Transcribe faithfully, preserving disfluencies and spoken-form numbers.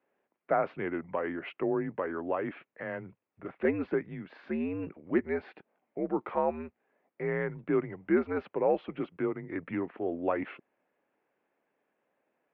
fascinated by your story, by your life, and the things that you've seen, witnessed, overcome, and building a business, but also just building a beautiful life.